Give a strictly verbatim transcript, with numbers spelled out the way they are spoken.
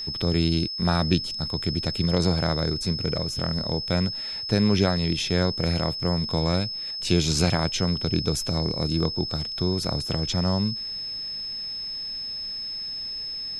ktorý má byť ako keby takým rozohrávajúcim pred Australian Open. Ten mu žiaľ nevyšiel, prehral v prvom kole, tiež s hráčom, ktorý dostal divokú kartu, s Austrálčanom.